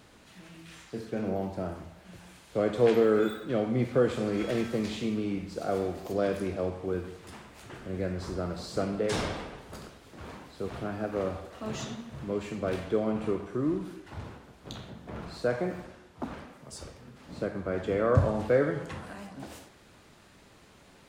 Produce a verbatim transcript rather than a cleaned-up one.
It's been a long time. So I told her, you know, me personally, anything she needs, I will gladly help with. And again, this is on a Sunday. So can I have a motion? Motion by Dawn to approve. Second? I'll second. Second by J R. All in favor?